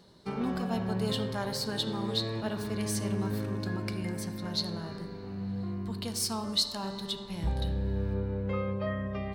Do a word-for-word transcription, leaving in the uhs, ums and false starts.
Nunca vai poder juntar as suas mãos para oferecer uma fruta a uma criança flagelada, porque é só uma estátua de pedra.